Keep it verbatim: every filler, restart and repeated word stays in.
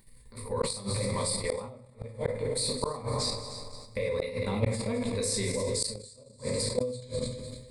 Of course, something must be allowed for the effect of surprise. Bailey had not expected to see what was so suddenly disclosed to him.